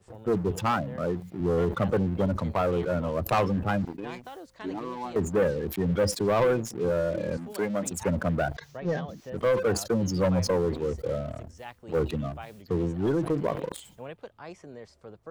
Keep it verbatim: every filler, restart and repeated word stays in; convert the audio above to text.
at the time, right? Your company is going to compile it, I don't know, a thousand times a day. The other one is there. If you invest two hours, uh, in three months it's going to come back. Yeah. Developer experience is almost always worth uh, working on. So really good blog post. And when I put ice in there for the first